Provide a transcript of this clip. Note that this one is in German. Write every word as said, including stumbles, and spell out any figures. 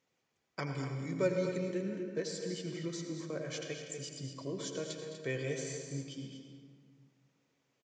Am gegenüberliegenden östlichen Flussufer erstreckt sich die Großstadt Berezniki.